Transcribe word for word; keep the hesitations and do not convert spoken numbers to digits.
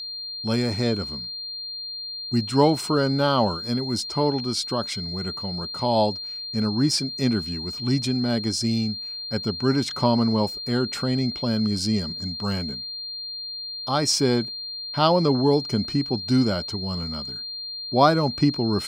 lay ahead of him. We drove for an hour, and it was total destruction, Widdicombe recalled in a recent interview with Legion magazine at the British Commonwealth Air Training Plan Museum in Brandon. I said, "How in the world can people do that to one another? Why don't people refuse